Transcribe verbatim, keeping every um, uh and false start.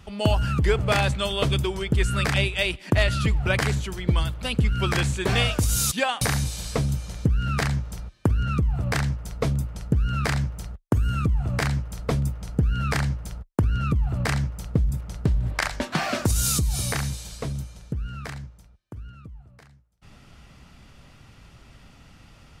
More goodbyes, no longer the weakest link. A A S U Black History Month. Thank you for listening. Yeah.